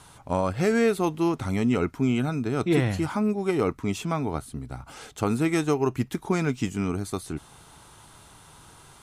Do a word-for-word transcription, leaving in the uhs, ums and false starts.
어, 해외에서도 당연히 열풍이긴 한데요. 특히 예. 한국의 열풍이 심한 것 같습니다. 전 세계적으로 비트코인을 기준으로 했었을